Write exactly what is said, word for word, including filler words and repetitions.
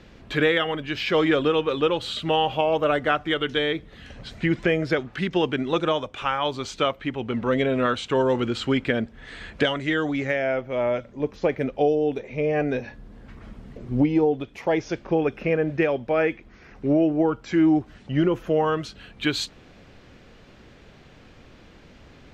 Today I want to just show you a little bit, a little small haul that I got the other day. A few things that people have been, look at all the piles of stuff people have been bringing in our store over this weekend. Down here we have, uh, looks like an old hand wheeled tricycle, a Cannondale bike, World War Two uniforms, just